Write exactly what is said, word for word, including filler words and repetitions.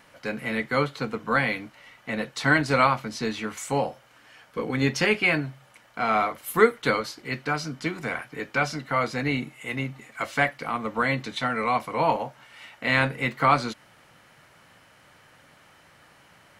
and, and it goes to the brain and it turns it off and says you're full. But when you take in uh, fructose, it doesn't do that. It doesn't cause any any effect on the brain to turn it off at all, and it causes